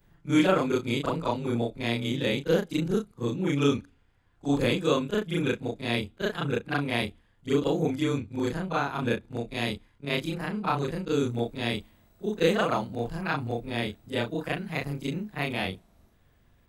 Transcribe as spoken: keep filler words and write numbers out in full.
Người lao động được nghỉ tổng cộng mười một ngày nghỉ lễ Tết chính thức hưởng nguyên lương. Cụ thể gồm Tết Dương lịch một ngày, Tết âm lịch năm ngày, Giỗ Tổ Hùng Dương mười tháng ba âm lịch một ngày, ngày chiến thắng ba mươi tháng tư một ngày, Quốc tế lao động một tháng năm một ngày và Quốc khánh hai tháng chín hai ngày.